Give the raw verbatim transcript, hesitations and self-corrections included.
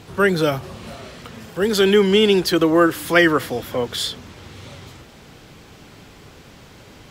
Brings a brings a new meaning to the word flavorful, folks.